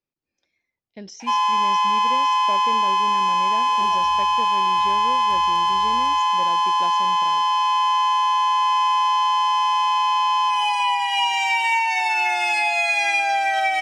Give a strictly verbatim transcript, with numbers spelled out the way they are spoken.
Els sis primers llibres toquen d'alguna manera els aspectes religiosos dels indígenes de l'Altiplà Central.